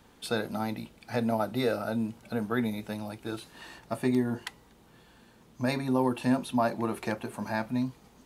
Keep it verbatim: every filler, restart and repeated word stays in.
set at ninety. I had no idea. I didn't, I didn't breed anything like this. I figure maybe lower temps might would have kept it from happening.